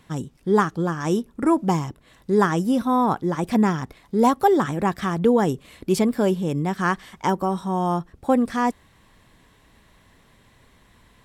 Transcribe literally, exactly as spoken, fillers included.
หลากหลายรูปแบบหลายยี่ห้อหลายขนาดแล้วก็หลายราคาด้วยดิฉันเคยเห็นนะคะแอลกอฮอล์พ่นฆ่า